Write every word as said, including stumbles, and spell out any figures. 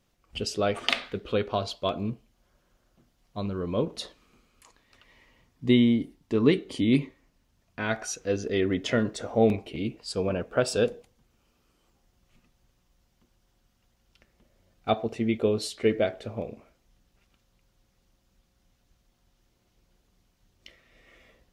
just like the play pause button on the remote. The delete key acts as a return to home key, so when I press it, Apple T V goes straight back to home.